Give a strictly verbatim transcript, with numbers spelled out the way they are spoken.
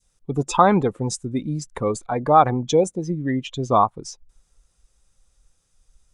With a time difference to the East Coast, I got him just as he reached his office.